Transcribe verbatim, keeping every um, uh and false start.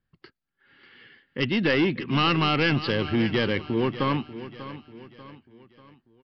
Egy ideig már-már rendszerhű gyerek voltam,